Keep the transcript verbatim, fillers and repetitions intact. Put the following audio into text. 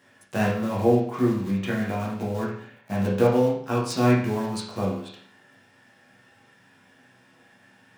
Then the whole crew returned on board, and the double outside door was closed.